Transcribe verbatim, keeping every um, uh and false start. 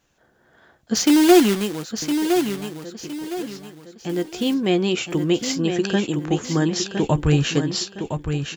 A similar unit was created, and the team managed to make significant improvements to operations.